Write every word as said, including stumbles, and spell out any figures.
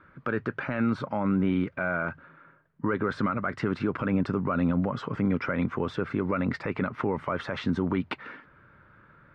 but it depends on the uh, rigorous amount of activity you're putting into the running and what sort of thing you're training for. So if your running's taking up four or five sessions a week,